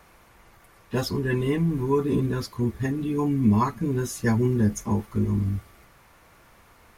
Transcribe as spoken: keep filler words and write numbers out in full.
Das Unternehmen wurde in das Kompendium Marken des Jahrhunderts aufgenommen.